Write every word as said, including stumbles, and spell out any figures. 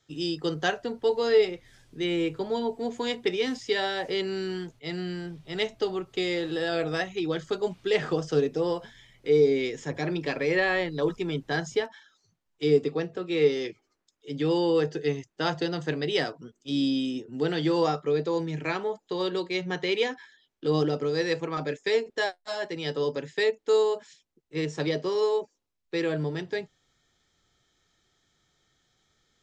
y contarte un poco de, de cómo, cómo fue mi experiencia en, en, en esto, porque la verdad es que igual fue complejo, sobre todo eh, sacar mi carrera en la última instancia. Eh, te cuento que yo estu- eh, estaba estudiando enfermería y bueno, yo aprobé todos mis ramos, todo lo que es materia, lo, lo aprobé de forma perfecta, tenía todo perfecto, eh, sabía todo, pero al momento en